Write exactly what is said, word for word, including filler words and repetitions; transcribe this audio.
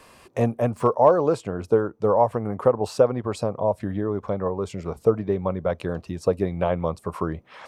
And and for our listeners, they're they're offering an incredible seventy percent off your yearly plan to our listeners with a thirty-day money-back guarantee. It's like getting nine months for free.